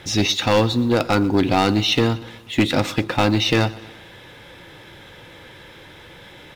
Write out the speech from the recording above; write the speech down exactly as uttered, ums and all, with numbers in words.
sich tausende angolanische, südafrikanische